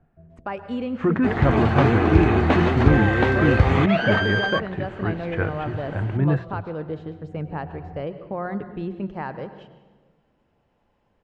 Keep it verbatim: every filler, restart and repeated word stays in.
By eating for a good couple of hundred years, this moon proved reasonably effective Justin, for its churches and ministers. Most popular dishes for Saint Patrick's Day: corned beef and cabbage.